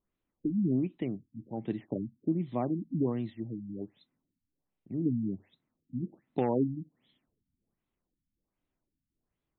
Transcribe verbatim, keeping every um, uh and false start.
Tem um item em Counter-Strike que ele vale milhões de reais. Milhões. Não pode.